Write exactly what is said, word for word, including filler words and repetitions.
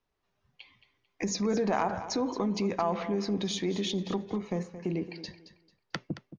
Es wurde der Abzug und die Auflösung der schwedischen Truppen festgelegt.